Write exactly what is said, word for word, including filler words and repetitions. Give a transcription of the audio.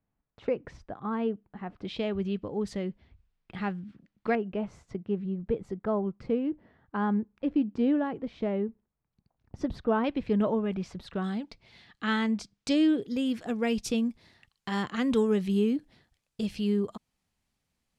tricks that I have to share with you, but also have great guests to give you bits of gold too. Um, if you do like the show, subscribe if you're not already subscribed, and do leave a rating uh, and or review if you